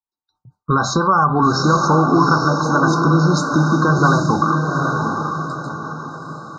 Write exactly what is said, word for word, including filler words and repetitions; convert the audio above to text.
La seva evolució fou un reflex de les crisis típiques de l'època.